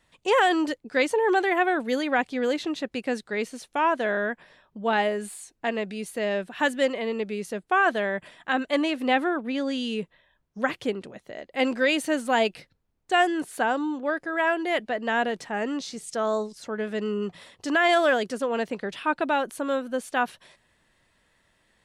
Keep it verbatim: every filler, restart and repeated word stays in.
And Grace and her mother have a really rocky relationship because Grace's father was an abusive husband and an abusive father, um, and they've never really reckoned with it. And Grace has, like, done some work around it, but not a ton. She's still sort of in denial or, like, doesn't want to think or talk about some of the stuff.